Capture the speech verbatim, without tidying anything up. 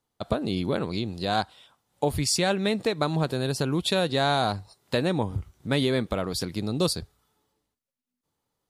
Y bueno, ya oficialmente vamos a tener esa lucha. Ya tenemos Main Event para Wrestle Kingdom doce.